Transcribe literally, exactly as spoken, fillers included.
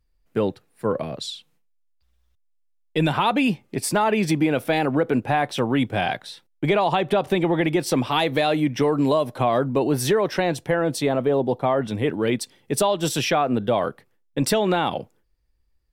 built for us. In the hobby, it's not easy being a fan of ripping packs or repacks. We get all hyped up thinking we're going to get some high-value Jordan Love card, but with zero transparency on available cards and hit rates, it's all just a shot in the dark. Until now.